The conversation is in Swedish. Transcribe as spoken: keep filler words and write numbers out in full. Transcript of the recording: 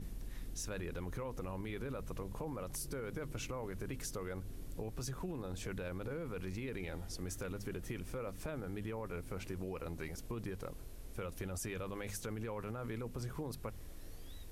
Sverigedemokraterna har meddelat att de kommer att stödja förslaget i riksdagen och oppositionen kör därmed över regeringen som istället ville tillföra fem miljarder först i vårändringsbudgeten. För att finansiera de extra miljarderna vill oppositionspartiet